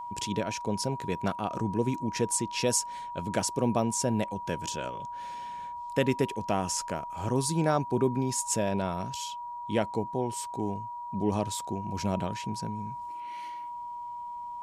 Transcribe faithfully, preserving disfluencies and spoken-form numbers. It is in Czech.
přijde až koncem května a rublový účet si ČEZ v Gazprombance neotevřel. Tedy teď otázka. Hrozí nám podobný scénář jako Polsku, Bulharsku, možná dalším zemím?